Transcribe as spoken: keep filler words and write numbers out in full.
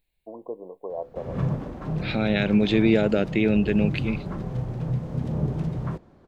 School के दिनों को याद कर रहा हूँ। हाँ यार, मुझे भी याद आती है उन दिनों की।